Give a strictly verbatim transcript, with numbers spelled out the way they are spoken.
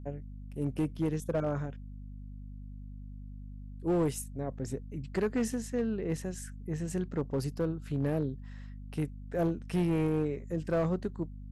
en qué quieres trabajar. Uy, no, pues eh, creo que ese es el, ese es, ese es el propósito al final, que, al, que el trabajo te ocupe